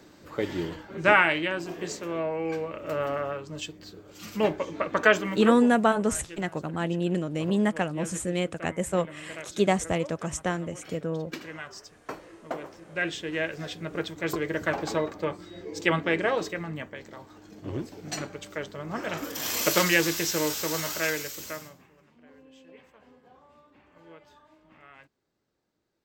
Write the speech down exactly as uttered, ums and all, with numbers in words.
いろんなバンド好きな子が周りにいるので、みんなからのおすすめとかでそう聞き出したりとかしたんですけど、Дальше я, значит, напротив каждого игрока писал, кто, с кем он поиграл и с кем он не поиграл. Mm-hmm. Напротив каждого номера. Потом я записывал, кого направили Путану.